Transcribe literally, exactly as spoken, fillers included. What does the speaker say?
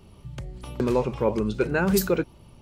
A lot of problems, but now he's got a